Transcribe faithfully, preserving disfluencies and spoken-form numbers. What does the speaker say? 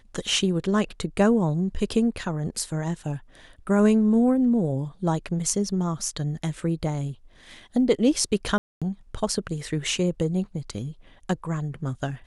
that she would like to go on picking currants forever, growing more and more like Missus Marston every day, and at least becoming, possibly through sheer benignity, a grandmother.